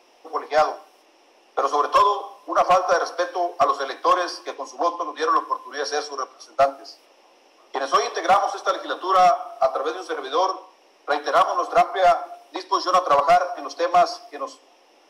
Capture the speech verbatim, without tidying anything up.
colegiado, pero sobre todo una falta de respeto a los electores que con su voto nos dieron la oportunidad de ser sus representantes. Quienes hoy integramos esta legislatura a través de un servidor, reiteramos nuestra amplia disposición a trabajar en los temas que nos